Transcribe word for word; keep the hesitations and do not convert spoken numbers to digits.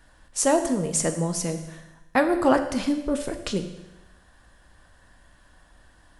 "Certainly," said Morcerf, "I recollect him perfectly."